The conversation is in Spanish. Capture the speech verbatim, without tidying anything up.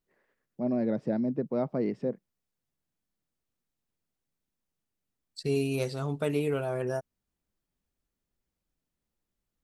bueno, desgraciadamente pueda fallecer. Sí, eso es un peligro, la verdad.